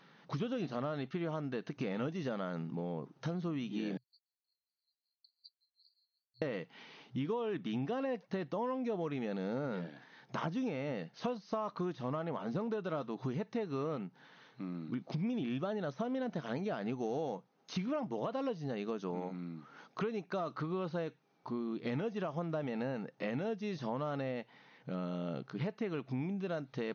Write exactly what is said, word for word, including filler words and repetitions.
구조적인 전환이 필요한데 특히 에너지 전환, 뭐 탄소 위기 예. 이걸 민간한테 떠넘겨 버리면은 예. 나중에 설사 그 전환이 완성되더라도 그 혜택은 음. 우리 국민 일반이나 서민한테 가는 게 아니고 지금랑 뭐가 달라지냐 이거죠. 음. 그러니까 그것에 그 에너지라 한다면은 에너지 전환의 어, 그 혜택을 국민들한테